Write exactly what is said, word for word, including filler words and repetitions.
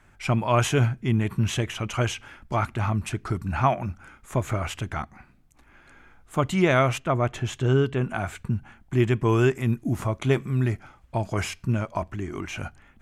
som også i nitten seksogtres bragte ham til København for første gang. For de af os, der var til stede den aften, blev det både en uforglemmelig og rystende oplevelse.